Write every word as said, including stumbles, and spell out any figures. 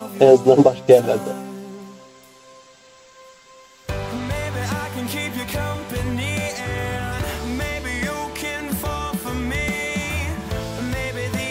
en azından başka yerlerde.